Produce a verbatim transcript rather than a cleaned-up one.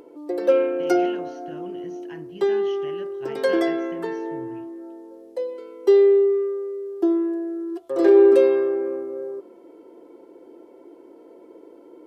Der Yellowstone ist an dieser Stelle breiter als der Missouri.